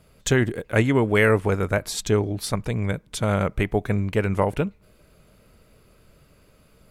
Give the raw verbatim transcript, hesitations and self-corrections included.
Dude, are you aware of whether that's still something that uh, people can get involved in?